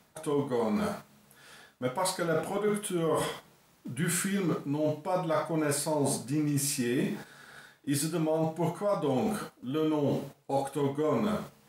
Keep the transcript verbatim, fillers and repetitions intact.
octogone. Mais parce que les producteurs du film n'ont pas de la connaissance d'initié, ils se demandent pourquoi donc le nom octogone.